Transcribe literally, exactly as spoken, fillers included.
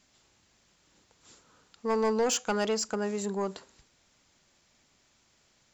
лололошка нарезка на весь год